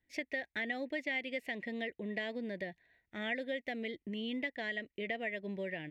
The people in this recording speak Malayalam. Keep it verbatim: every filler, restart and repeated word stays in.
ദേശത്ത് അനൗപചാരിക സംഘങ്ങൾ ഉണ്ടാകുന്നത് ആളുകൾ തമ്മിൽ നീണ്ട കാലം ഇടപഴകുമ്പോഴാണ്.